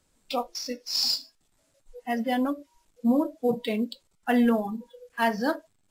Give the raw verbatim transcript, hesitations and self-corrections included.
toxics, as they are not more potent alone as a